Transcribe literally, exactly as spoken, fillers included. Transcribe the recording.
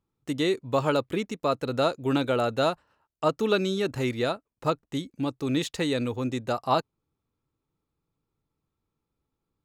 ಗೆ ಬಹಳ ಪ್ರೀತಿಪಾತ್ರದ ಗುಣಗಳಾದ ಅತುಲನೀಯ ಧೈರ್ಯ, ಭಕ್ತಿ ಮತ್ತು ನಿಷ್ಠೆಯನ್ನು ಹೊಂದಿದ್ದ ಆಕೆ